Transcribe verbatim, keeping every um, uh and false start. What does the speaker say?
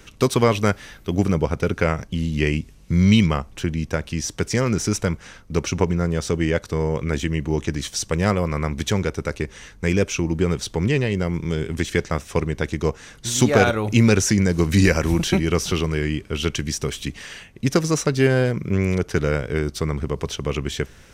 To, co ważne, to główna bohaterka i jej Mima, czyli taki specjalny system do przypominania sobie, jak to na Ziemi było kiedyś wspaniale. Ona nam wyciąga te takie najlepsze, ulubione wspomnienia i nam wyświetla w formie takiego super V R-u. Imersyjnego V R-u, czyli rozszerzonej rzeczywistości. I to w zasadzie tyle, co nam chyba potrzeba, żeby się